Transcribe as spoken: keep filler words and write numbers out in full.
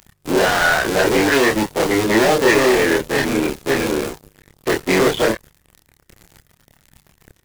la, la libre disponibilidad de, del, del testigo.